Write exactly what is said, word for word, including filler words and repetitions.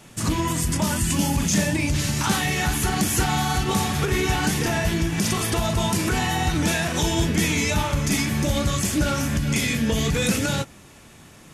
Skúsma zlúčený a ja som samo priateľ, što s tobom vreme ubija, ti ponosna i moderna.